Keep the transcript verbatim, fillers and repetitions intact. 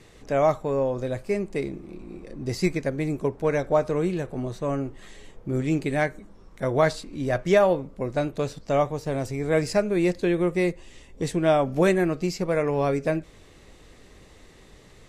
Trabajo de la gente, decir que también incorpora cuatro islas como son Meulín, Quenac, Caguache y Apiao, por lo tanto esos trabajos se van a seguir realizando y esto yo creo que es una buena noticia para los habitantes.